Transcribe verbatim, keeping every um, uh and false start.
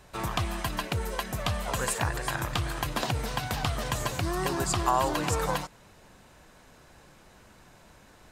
I was satisfied. It was always cold.